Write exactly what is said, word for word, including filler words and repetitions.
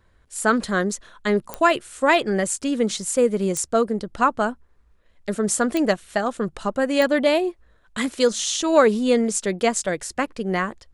Sometimes I am quite frightened that Stephen should say that he has spoken to Papa. And from something that fell from Papa the other day, I feel sure he and Mister Guest are expecting that.